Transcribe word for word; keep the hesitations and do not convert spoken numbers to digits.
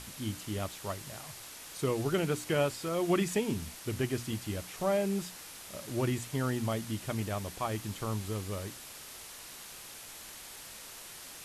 E T Fs right now. So we're going to discuss uh, what he's seen, the biggest E T F trends, uh, what he's hearing might be coming down the pike in terms of uh,